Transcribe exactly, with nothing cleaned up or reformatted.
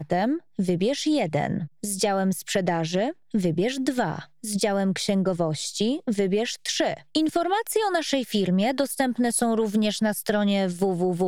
Zatem wybierz jeden. Z działem sprzedaży wybierz dwa. Z działem księgowości wybierz trzy. Informacje o naszej firmie dostępne są również na stronie w w w